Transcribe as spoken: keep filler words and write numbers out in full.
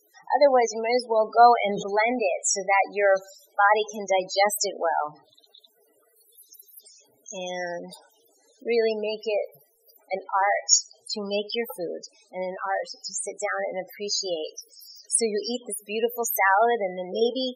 Otherwise, you might as well go and blend it so that your body can digest it well. And really make it an art to make your food and an art to sit down and appreciate. So you eat this beautiful salad and then maybe